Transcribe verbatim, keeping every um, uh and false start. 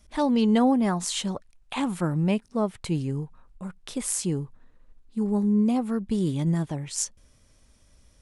Tell me no one else shall ever make love to you or kiss you. You will never be another's.